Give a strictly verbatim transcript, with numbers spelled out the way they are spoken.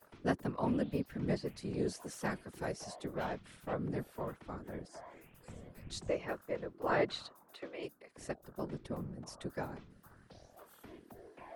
let them only be permitted to use the sacrifices derived from their forefathers, with which they have been obliged to make acceptable atonements to God.